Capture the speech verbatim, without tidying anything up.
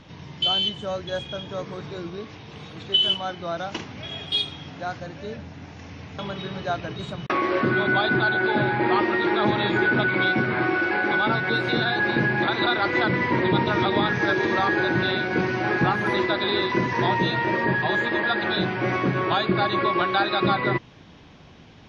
गांधी चौक जयस्तंभ चौक होते हुए स्टेशन मार्ग द्वारा जा करके मंदिर में जा करके तो बाईस तारीख को प्राण प्रतिष्ठा हो रही है में हमारा उद्देश्य है कि घर घर अक्षर निमंत्रण भगवान प्रभु रामचंद्र के प्राण प्रतिष्ठा के लिए पहुँचे और उसी उपलक्ष्य में बाईस तारीख को भंडारे का कार्यक्रम